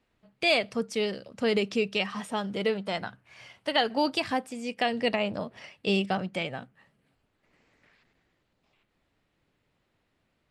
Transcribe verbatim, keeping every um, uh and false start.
て、途中トイレ休憩挟んでるみたいな。だから合計はちじかんぐらいの映画みたいな。